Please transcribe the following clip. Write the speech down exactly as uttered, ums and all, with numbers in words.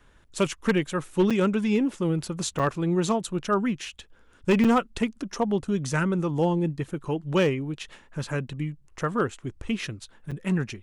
Such critics are fully under the influence of the startling results which are reached. They do not take the trouble to examine the long and difficult way which has had to be traversed with patience and energy.